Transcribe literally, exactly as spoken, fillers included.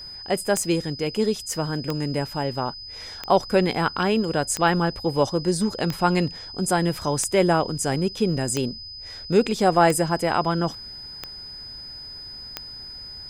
als das während der Gerichtsverhandlungen der Fall war. Auch könne er ein- oder zweimal pro Woche Besuch empfangen und seine Frau Stella und seine Kinder sehen. Möglicherweise hat er aber noch